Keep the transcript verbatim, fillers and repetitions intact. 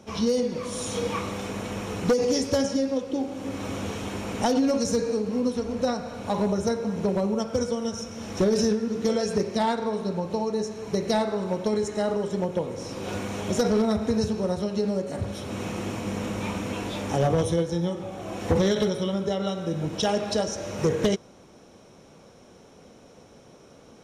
llenos. ¿De qué estás lleno tú? Hay uno que se, uno se junta a conversar con, con algunas personas, que a veces lo único que habla es de carros, de motores, de carros, motores, carros y motores. Esa persona tiene su corazón lleno de carros. Alabado sea el Señor. Porque hay otros que solamente hablan de muchachas, de pe